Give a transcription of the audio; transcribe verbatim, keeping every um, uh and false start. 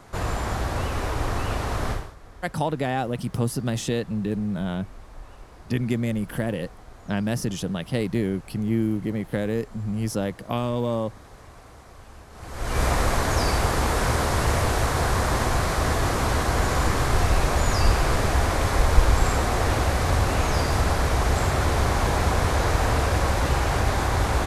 I called a guy out, like he posted my shit and didn't uh, didn't give me any credit. And I messaged him like, hey, dude, can you give me credit? And he's like, oh, well.